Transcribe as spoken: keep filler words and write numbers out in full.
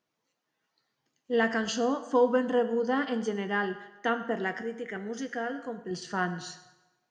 La cançó fou ben rebuda en general tant per la crítica musical com pels fans.